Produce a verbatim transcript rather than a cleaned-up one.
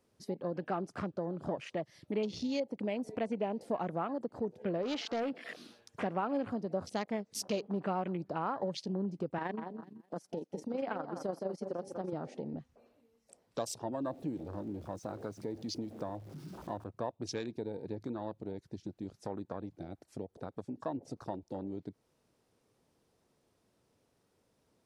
Das wird auch der ganze Kanton kosten. Wir haben hier den Gemeindepräsidenten von Aarwangen, Kurt Bleuenstein. Der Aarwangener könnte doch sagen, es geht mir gar nicht an. Ostermundigen Bern, was geht es mir an? Wieso soll sie trotzdem Ja stimmen? Das kann man natürlich. Man kann sagen, es geht uns nicht an. Aber gerade bei solchen regionalen Projekten ist natürlich die Solidarität gefragt, eben vom ganzen Kanton.